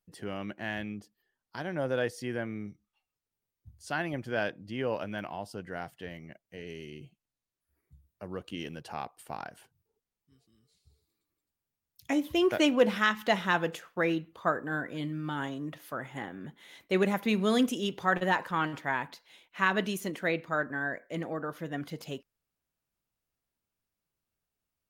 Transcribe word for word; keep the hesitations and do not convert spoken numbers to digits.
to him. And I don't know that I see them signing him to that deal and then also drafting a a rookie in the top five. I think that, they would have to have a trade partner in mind for him. They would have to be willing to eat part of that contract, have a decent trade partner in order for them to take.